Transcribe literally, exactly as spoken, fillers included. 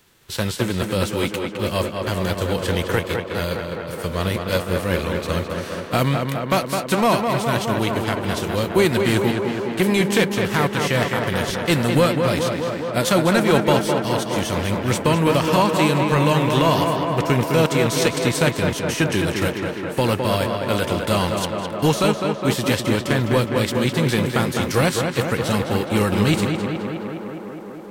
sensitive in the first week that I haven't had to watch any cricket uh, for money uh, for a very long time. Um, but, but to mark International Week of Happiness at Work, we in the Bugle giving you tips on how to share happiness in the workplace. Uh, so whenever your boss asks you something, respond with a hearty and prolonged laugh between thirty and sixty seconds should do the trick, followed by a little dance. Also, we suggest you attend workplace meetings in fancy dress if, for example, you're at a meeting.